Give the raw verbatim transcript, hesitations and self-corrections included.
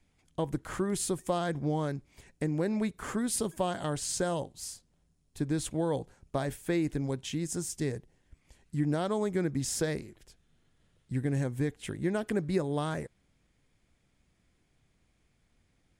of the crucified one. And when we crucify ourselves to this world by faith in what Jesus did, you're not only going to be saved, you're going to have victory. You're not going to be a liar.